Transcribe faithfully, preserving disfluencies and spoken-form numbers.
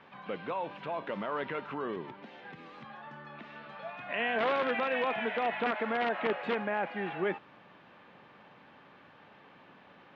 the Golf Talk America crew. And hello, everybody. Welcome to Golf Talk America. Tim Matthews with